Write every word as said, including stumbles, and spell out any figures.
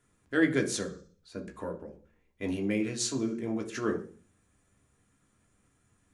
"Very good, sir," said the corporal, and he made his salute and withdrew.